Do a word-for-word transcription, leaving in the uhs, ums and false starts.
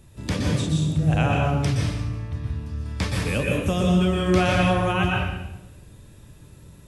Down. Felt the thunder right, alright.